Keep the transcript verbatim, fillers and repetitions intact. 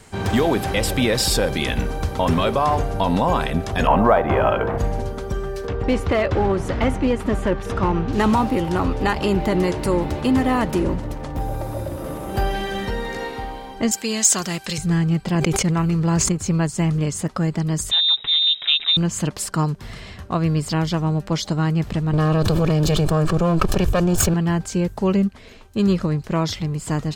You're with S B S Serbian on mobile, online and on radio. Vi ste uz S B S na srpskom, na mobilnom, na internetu i na radiju. S B S odaje priznanje tradicionalnim vlasnicima zemlje sa koje danas na srpskom. Ovim izražavamo poštovanje prema narodu Vurenđer i Vojvurung, pripadnicima nacije Kulin i njihovim prošlim i sadašnjim